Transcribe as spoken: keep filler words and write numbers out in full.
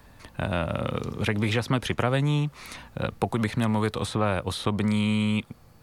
Řekl bych, že jsme připravení. Pokud bych měl mluvit o své osobní